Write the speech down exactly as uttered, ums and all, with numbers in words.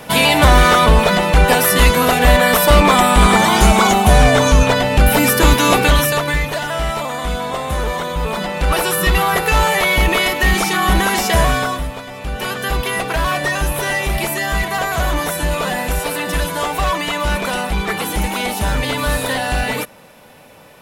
Que não, eu segurei nessa mão. Fiz tudo pelo seu perdão, mas você me largou e me deixou no chão. Tô tão quebrado, eu sei que cê ainda ama o seu ex. Suas mentiras não vão me matar, porque sinto que já me matei.